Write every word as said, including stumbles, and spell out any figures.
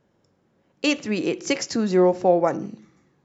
eight three eight six two zero four one